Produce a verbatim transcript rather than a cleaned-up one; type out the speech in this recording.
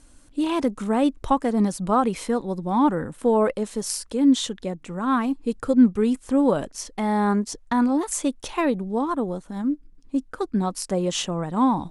He had a great pocket in his body filled with water, for if his skin should get dry, he couldn't breathe through it, and unless he carried water with him, he could not stay ashore at all.